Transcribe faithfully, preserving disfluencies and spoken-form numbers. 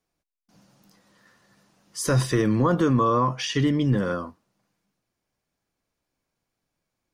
Ça fait moins de morts chez les mineurs.